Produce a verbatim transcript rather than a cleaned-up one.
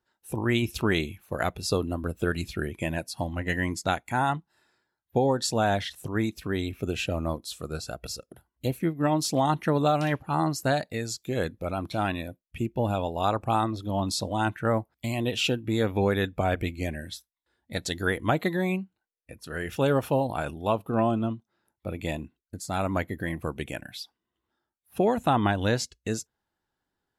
three three for episode number thirty-three. Again, that's homegagreens.com forward slash three three for the show notes for this episode. If you've grown cilantro without any problems, that is good. But I'm telling you, people have a lot of problems growing cilantro, and it should be avoided by beginners. It's a great microgreen. It's very flavorful. I love growing them. But again, it's not a microgreen for beginners. Fourth on my list is